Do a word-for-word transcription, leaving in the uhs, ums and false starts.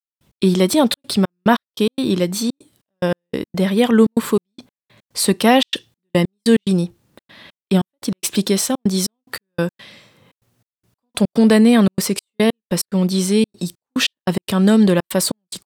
Et il a dit un truc qui m'a marqué, il a dit euh, derrière l'homophobie se cache la misogynie. Et en fait, il expliquait ça en disant que euh, quand on condamnait un homosexuel parce qu'on disait il couche avec un homme de la façon dont il